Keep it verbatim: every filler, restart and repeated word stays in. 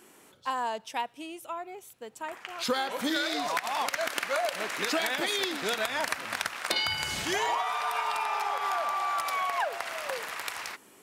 Uh, trapeze artist, the type one. Trapeze. Okay. Oh, that's good. That's good. Trapeze. Answer. Good answer. Yeah.